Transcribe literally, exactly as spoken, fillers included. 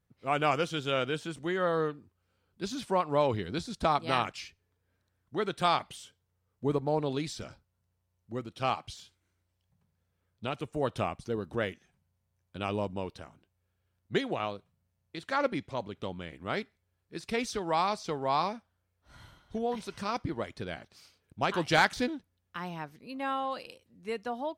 Oh, no, this is, uh, this is, we are, this is front row here. This is top yeah. notch. We're the tops. We're the Mona Lisa. We're the tops. Not the Four Tops. They were great. And I love Motown. Meanwhile, it's got to be public domain, right? Is Que Sera, Sera? Who owns the copyright to that? Michael I, Jackson? I have, you know, the, the whole